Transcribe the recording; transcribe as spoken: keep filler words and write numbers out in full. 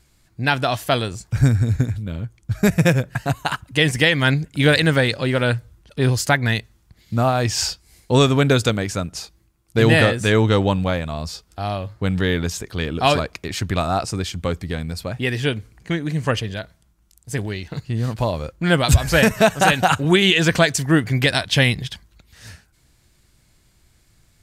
Nav that off, fellas. No. Game's the game, man. You gotta innovate or you gotta it'll stagnate. Nice. Although the windows don't make sense. They all go they all go one way in ours. Oh. When realistically it looks oh. like it should be like that, so they should both be going this way. Yeah, they should. Can we we can try change that. I say we. Yeah, you're not part of it. No, but I'm saying I'm saying we as a collective group can get that changed.